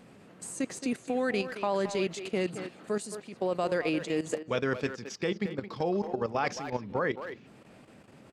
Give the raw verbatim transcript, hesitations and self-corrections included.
sixty forty college-age kids versus people of other ages. Whether if it's escaping the cold or relaxing on break.